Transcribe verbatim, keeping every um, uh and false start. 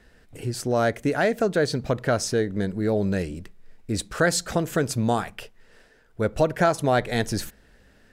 He's like, the A F L Jason podcast segment we all need is Press Conference Mike, where Podcast Mike answers